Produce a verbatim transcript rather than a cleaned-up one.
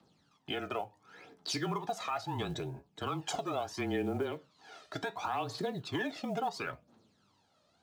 예를 들어 지금으로부터 사십 년 전 저는 초등학생이었는데요. 그때 과학 시간이 제일 힘들었어요.